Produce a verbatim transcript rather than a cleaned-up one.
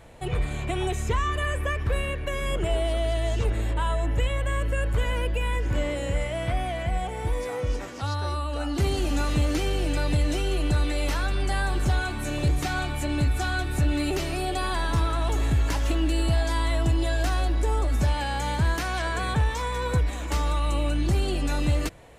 In the shadows that creeping in, I will be there to take it in. Oh, lean on me, lean on me, lean on me. I'm down, talk to me, talk to me, talk to me now. I can be a light when your light goes out. Oh, lean on me.